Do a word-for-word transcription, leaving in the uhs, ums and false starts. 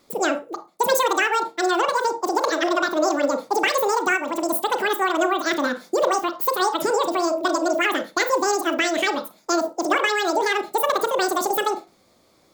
you know, just make sure with the dogwood, I mean, they're a little bit iffy. If you give it, I'm going to go back to the native one again. If you buy just a native dogwood, which will be just strictly cornerstone with no words after that, you can wait for six or eight or ten years before you're going to get many flowers on. That's the advantage of buying a hybrid. And if, if you don't buy one and they do have them, just look at the tips of the branches. There should be something